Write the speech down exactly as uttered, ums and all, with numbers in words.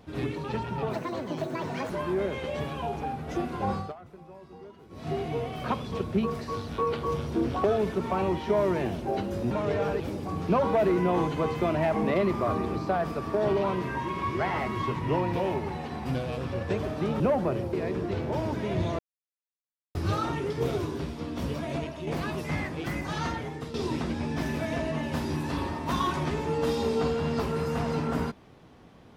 which is just before the earth, darkens all the rivers, cups the peaks, holds the final shore in. Nobody knows what's going to happen to anybody besides the forlorn rags of growing old. You know, think of Dean. Nobody. I even think old Dean.